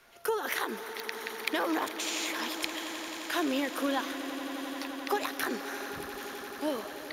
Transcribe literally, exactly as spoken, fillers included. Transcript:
Kula, come. No, not shite. Come here, Kula. Kula, come. Oh.